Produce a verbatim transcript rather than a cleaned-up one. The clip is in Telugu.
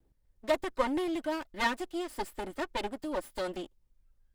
గత కొన్నేళ్లుగా రాజకీయ సుస్థిరత పెరుగుతూ వస్తోంది.